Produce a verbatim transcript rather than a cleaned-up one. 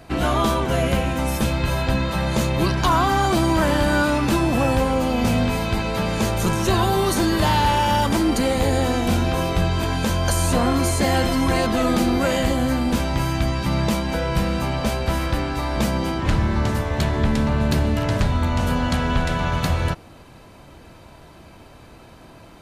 Always, well, all around the world, for those alive and dead, a sunset ribbon red.